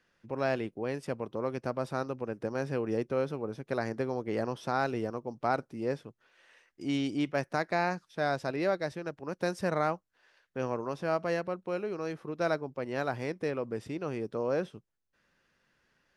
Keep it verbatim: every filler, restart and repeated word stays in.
por la delincuencia, por todo lo que está pasando, por el tema de seguridad y todo eso, por eso es que la gente como que ya no sale, ya no comparte y eso. Y, y para estar acá, o sea, salir de vacaciones, pues uno está encerrado, mejor uno se va para allá para el pueblo y uno disfruta de la compañía de la gente, de los vecinos y de todo eso.